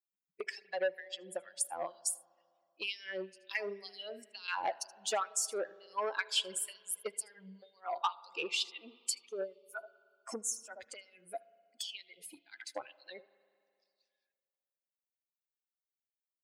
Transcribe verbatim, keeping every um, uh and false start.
become better versions of ourselves. And I love that John Stuart Mill actually says it's our moral obligation to give constructive, candid feedback to one another.